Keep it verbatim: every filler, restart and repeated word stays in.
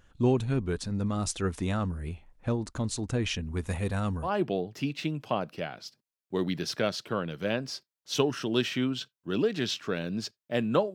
Lord Herbert and the Master of the Armory held consultation with the head armorer. Bible Teaching Podcast, where we discuss current events, social issues, religious trends, and noteworthy